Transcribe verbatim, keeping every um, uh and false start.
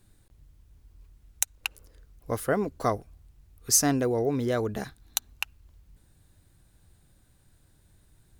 Wɔfrɛ me kwaw osiane dɛ wɔwo me yɛwoda.